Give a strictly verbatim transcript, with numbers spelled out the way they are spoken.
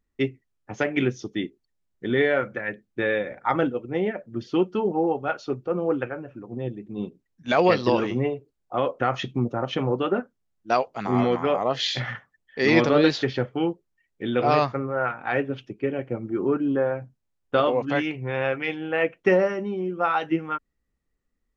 ايه، هسجل الصوتين اللي هي بتاعت آه، عمل اغنيه بصوته هو بقى سلطان، هو اللي غنى في الاغنيه الاثنين. لا كانت والله. الاغنيه، اه تعرفش ما تعرفش الموضوع ده؟ لا انا ما الموضوع اعرفش. ايه طب الموضوع ده ايش؟ اكتشفوه. الاغنيه اه. استنى عايز افتكرها، كان بيقول آه، هو طب فاكر. ليه هعمل لك تاني بعد ما